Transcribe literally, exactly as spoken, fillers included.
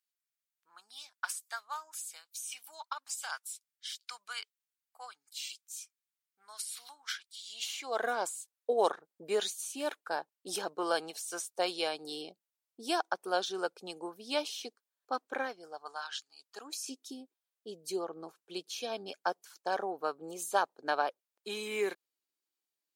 Мне оставался всего абзац, чтобы кончить. Но слушать еще раз ор берсерка я была не в состоянии. Я отложила книгу в ящик, поправила влажные трусики и, дернув плечами от второго внезапного «Ир!»,